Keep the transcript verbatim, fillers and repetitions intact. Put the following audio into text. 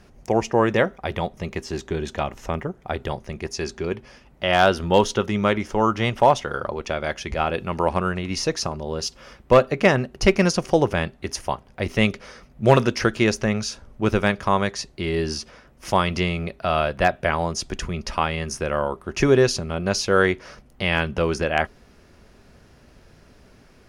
Thor story there. I don't think it's as good as God of Thunder. I don't think it's as good as most of the Mighty Thor Jane Foster era, which I've actually got at number one hundred eighty-six on the list. But again, taken as a full event, it's fun. I think one of the trickiest things with event comics is finding uh, that balance between tie-ins that are gratuitous and unnecessary and those that act